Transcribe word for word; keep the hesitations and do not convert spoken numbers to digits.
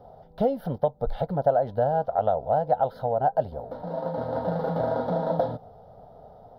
كيف نطبق حكمة الأجداد على واقع الخونة اليوم؟